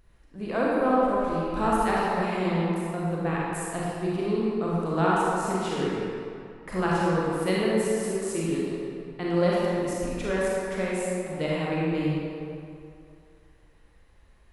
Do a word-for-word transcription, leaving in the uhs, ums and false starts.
The overall property passed out of the hands of the Bats at the beginning of the last century. Collateral descendants succeeded, and left this picturesque trace of their having been.